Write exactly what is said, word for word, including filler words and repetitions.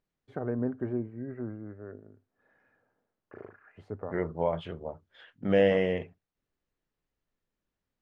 Sur les mails que j'ai vus, je, je, je sais Je pas. vois, je vois. Je sais pas. Mais